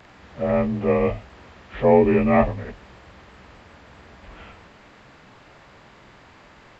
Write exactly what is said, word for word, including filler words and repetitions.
and uh, show the anatomy.